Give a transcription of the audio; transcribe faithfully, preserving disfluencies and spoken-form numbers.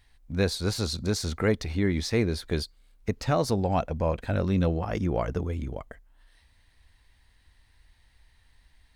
this. This is this is great to hear you say this, because it tells a lot about kind of, Lena, why you are the way you are.